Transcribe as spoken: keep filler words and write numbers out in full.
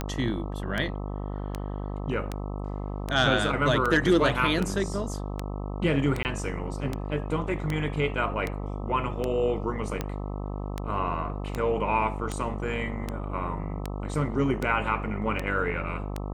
tubes, right? Yeah. Uh, I like they're doing like happens. hand signals. Yeah, to do hand signals, and uh, don't they communicate that like one whole room was like uh, killed off or something? Um, like something really bad happened in one area.